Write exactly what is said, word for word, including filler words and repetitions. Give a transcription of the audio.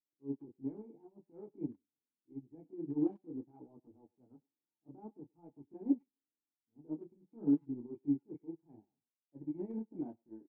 spoke with Mary Alice Durkin, the Executive Director of the Pat Walker Health Center, about this high percentage and other concerns university officials have. At the beginning of the semester,